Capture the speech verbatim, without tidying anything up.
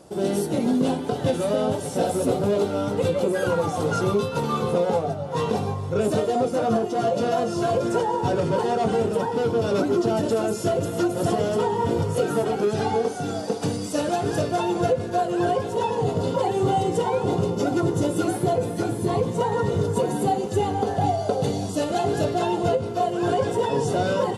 Respetemos a las muchachas, a los fotógrafos, respeten a las muchachas, no sean incorrectos. Está